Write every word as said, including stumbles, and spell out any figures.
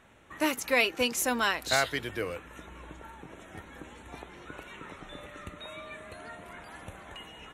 That's great. Thanks so much. Happy to do it.